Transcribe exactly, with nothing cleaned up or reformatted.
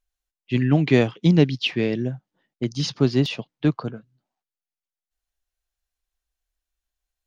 D'une longueur inhabituelle et disposée sur deux colonnes.